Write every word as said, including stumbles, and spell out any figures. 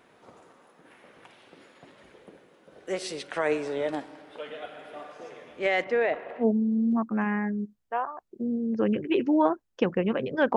This is crazy, isn't it? Should I get up and start singing? Yeah, do it. Cùng hoặc là đó, rồi những vị vua kiểu kiểu như vậy, những người